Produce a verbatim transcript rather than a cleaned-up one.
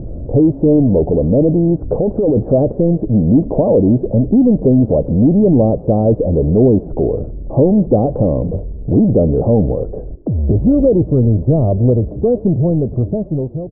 Transportation, local amenities, cultural attractions, unique qualities, and even things like median lot size and a noise score. Homes dot com. We've done your homework. If you're ready for a new job, let Express Employment Professionals help.